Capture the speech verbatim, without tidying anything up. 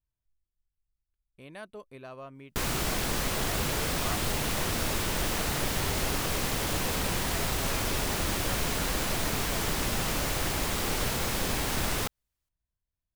ਇਨ੍ਹਾਂ ਤੋਂ ਇਲਾਵਾ ਮੀਟਿੰਗ